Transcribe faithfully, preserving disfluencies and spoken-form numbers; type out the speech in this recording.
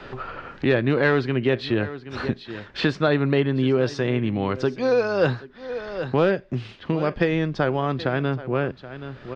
Yeah, New Era's gonna get you. New Era's gonna get you. Shit's not even made in the U S A anymore. It's like, ugh. What? Who am I paying? Taiwan, China? What?